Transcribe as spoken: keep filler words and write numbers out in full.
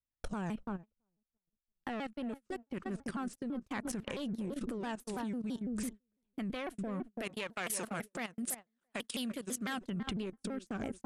Reply. I have been afflicted with constant attacks of ague for the last few weeks, and therefore, by the advice of my friends, I came to this mountain to be exorcised.